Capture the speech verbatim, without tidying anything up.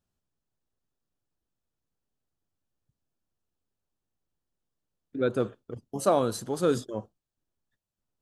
Bah top. C'est pour ça, hein, c'est pour ça aussi, hein.